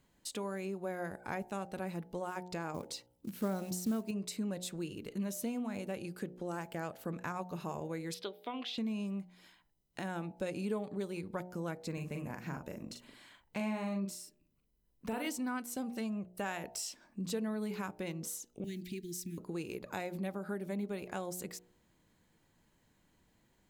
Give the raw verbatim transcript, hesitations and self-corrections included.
story where I thought that I had blacked out from smoking too much weed, in the same way that you could black out from alcohol, where you're still functioning, um, but you don't really recollect anything that happened. And that is not something that generally happens when people smoke weed. I've never heard of anybody else ex-